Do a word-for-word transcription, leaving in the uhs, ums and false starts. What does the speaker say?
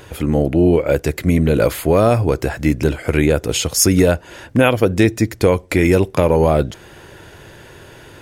في الموضوع تكميم للأفواه وتحديد للحريات الشخصية. بنعرف قد ايه تيك توك يلقى رواج